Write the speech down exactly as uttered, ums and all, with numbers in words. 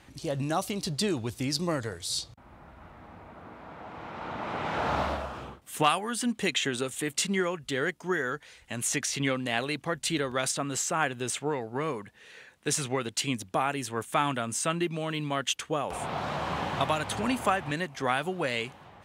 He had nothing to do with these murders. Flowers and pictures of fifteen-year-old Derek Greer and sixteen-year-old Natalie Partita rest on the side of this rural road. This is where the teens' bodies were found on Sunday morning, March twelfth. About a twenty-five minute drive away,